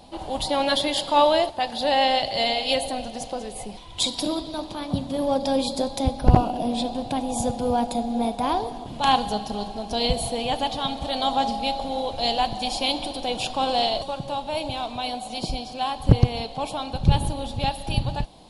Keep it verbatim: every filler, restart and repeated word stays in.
ucznią naszej szkoły, także jestem do dyspozycji. Czy trudno Pani było dojść do tego, żeby Pani zdobyła ten medal? Bardzo trudno. To jest, ja zaczęłam trenować w wieku lat dziesięciu tutaj w szkole sportowej, mając dziesięć lat. Poszłam do klasy łyżwiarskiej, bo tak